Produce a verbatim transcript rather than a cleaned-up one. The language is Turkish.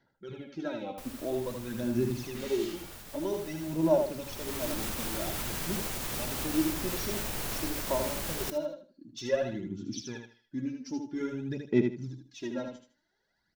Böyle bir plan yaptık. Olmadı ve benzeri şeyler oldu. Ama benim vurulu arkadaşlarım var. Yani söyledikleri şey işte sağlıkta mesela ciğer yiyoruz. İşte günün çok bir öğününde etli şeyler